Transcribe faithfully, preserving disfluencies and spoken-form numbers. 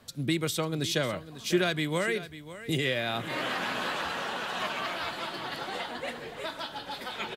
Justin Bieber song in the shower. Should I be worried? Yeah.